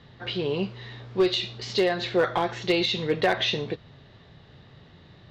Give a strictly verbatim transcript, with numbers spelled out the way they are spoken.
P, which stands for oxidation reduction